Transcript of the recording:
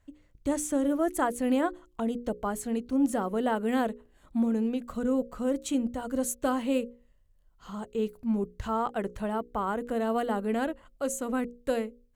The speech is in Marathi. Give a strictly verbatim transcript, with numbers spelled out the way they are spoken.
त्या सर्व चाचण्या आणि तपासणीतून जावं लागणार म्हणून मी खरोखर चिंताग्रस्त आहे. हा एक मोठा अडथळा पार करावा लागणार असं वाटतंय.